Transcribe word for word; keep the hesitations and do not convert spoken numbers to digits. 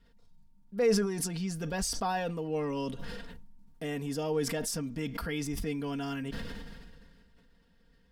basically it's like he's the best spy in the world, and he's always got some big crazy thing going on, and he